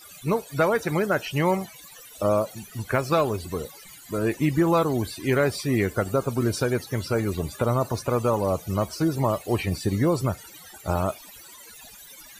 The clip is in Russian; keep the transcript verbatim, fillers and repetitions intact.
Ну, давайте мы начнем, э, казалось бы, и Беларусь, и Россия когда-то были Советским Союзом. Страна пострадала от нацизма очень серьезно.